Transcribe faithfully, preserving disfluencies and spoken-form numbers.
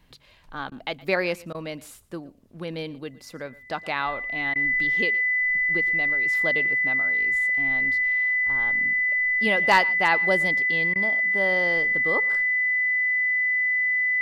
Um, at various moments, the women would sort of duck out and be hit with memories, flooded with memories. And, um, you know, that, that wasn't in the the book.